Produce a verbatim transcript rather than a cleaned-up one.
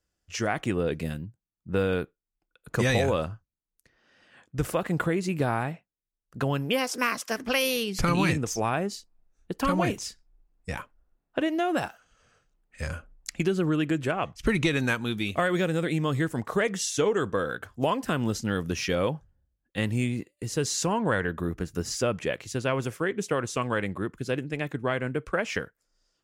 Dracula again, the Coppola, yeah, yeah. the fucking crazy guy going, yes, master, please, Tom and eating the flies. It's Tom, Tom Waits. Waits. Yeah. I didn't know that. Yeah. He does a really good job. It's pretty good in that movie. All right, we got another email here from Craig Soderberg, longtime listener of the show. And he it says songwriter group is the subject. He says, I was afraid to start a songwriting group because I didn't think I could write under pressure.